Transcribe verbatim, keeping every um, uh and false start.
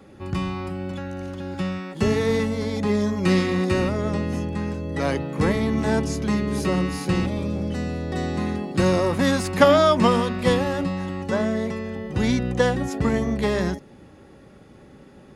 Laid in the earth like grain that sleeps unseen, love is come again like wheat that spring gets.